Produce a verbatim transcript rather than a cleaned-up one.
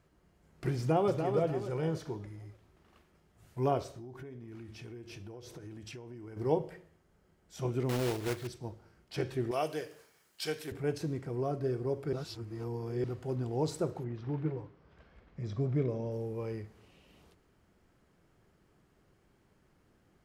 Priznavati dalje Zelenskog i vlast u Ukrajini ili će reći dosta ili će ovi u Evropi, s obzirom ovo, rekli smo, četiri vlade, četiri predsjednika vlade Evrope je da podnelo ostavku i izgubilo, izgubilo ovaj,